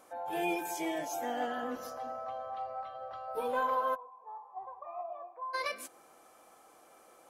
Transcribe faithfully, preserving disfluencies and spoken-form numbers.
It's just us. You know.